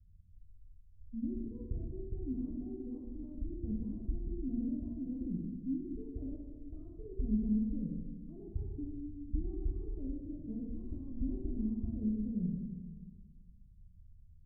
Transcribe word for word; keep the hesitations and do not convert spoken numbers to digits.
વિશ્વ પ્રસિદ્ધ માર્બલ રોક્સમાંથી પસાર થતી નર્મદા નદી નીચે તરફ સાંકડી થઈ જાય છે અને પછી ધુઆધાર તરીકે ઓળખાતા ધોધમાં પડે છે.